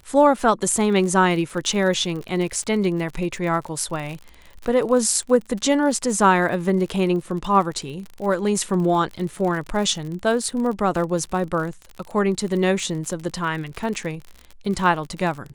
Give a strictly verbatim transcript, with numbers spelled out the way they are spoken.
Flora felt the same anxiety for cherishing and extending their patriarchal sway, but it was with the generous desire of vindicating from poverty, or at least from want and foreign oppression, those whom her brother was by birth, according to the notions of the time and country, entitled to govern.